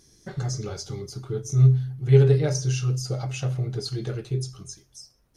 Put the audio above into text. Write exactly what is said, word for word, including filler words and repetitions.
Krankenkassenleistungen zu kürzen, wäre der erste Schritt zur Abschaffung des Solidaritätsprinzips.